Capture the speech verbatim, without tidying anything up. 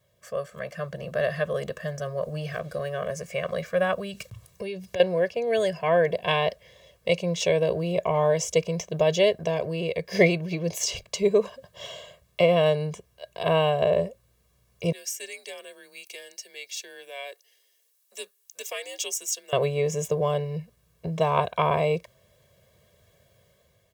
flow for my company, but it heavily depends on what we have going on as a family for that week. We've been working really hard at making sure that we are sticking to the budget that we agreed we would stick to. And, uh, you know, sitting down every weekend to make sure that the the financial system that we use is the one that I